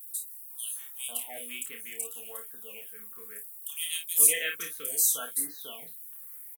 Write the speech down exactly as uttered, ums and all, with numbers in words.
and how we can be able to work together to improve it. Today's episode tradition